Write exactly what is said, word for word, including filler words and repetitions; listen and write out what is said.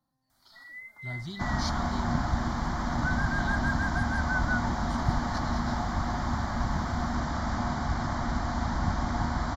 La ville de Chardé.